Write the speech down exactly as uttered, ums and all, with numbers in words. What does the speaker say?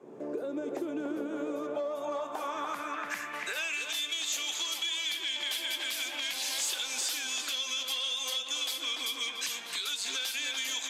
Gömekünü bağladım. Derdimi çok bir sensiz kalıp ağladım. Gözlerim yok